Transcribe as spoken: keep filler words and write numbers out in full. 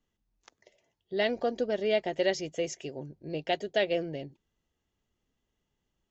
Lan kontu berriak atera zitzaizkigun, nekatuta geunden.